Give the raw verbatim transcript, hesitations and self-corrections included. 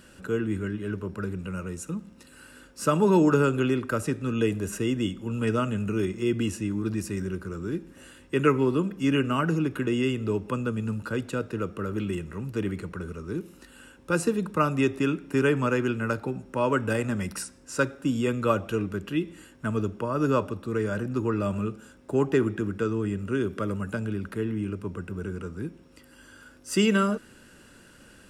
கேள்விகள் எழுப்பப்படுகின்றன ரைசல். சமூக ஊடகங்களில் கசித்துள்ள இந்த செய்தி உண்மைதான் என்று ஏபிசி உறுதி செய்திருக்கிறது. என்றபோதும் இரு நாடுகளுக்கிடையே இந்த ஒப்பந்தம் இன்னும் கைச்சாத்திடப்படவில்லை என்றும் தெரிவிக்கப்படுகிறது. பசிபிக் பிராந்தியத்தில் திரைமறைவில் நடக்கும் பவர் டைனமிக்ஸ் சக்தி இயங்காற்றல் பற்றி நமது பாதுகாப்புத்துறை அறிந்து கொள்ளாமல் கோட்டை விட்டு விட்டதோ என்று பல மட்டங்களில் கேள்வி எழுப்பப்பட்டு வருகிறது. சீனா